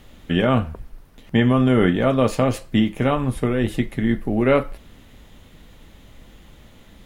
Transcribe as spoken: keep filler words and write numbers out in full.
Ja, vi må nøye disse spikrene så det ikke kryper ordet.